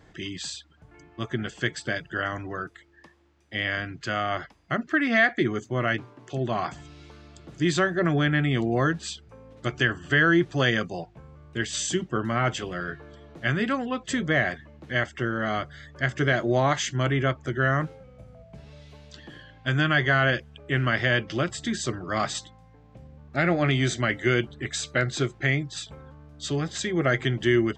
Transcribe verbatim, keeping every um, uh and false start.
piece, looking to fix that groundwork. And uh, I'm pretty happy with what I pulled off. These aren't going to win any awards, but they're very playable. They're super modular, and they don't look too bad after uh, after that wash muddied up the ground. And then I got it in my head, let's do some rust. I don't want to use my good, expensive paints, so let's see what I can do with